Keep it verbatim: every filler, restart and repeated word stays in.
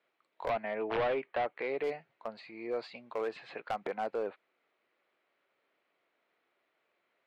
Con el Waitakere consiguió cinco veces el campeonato de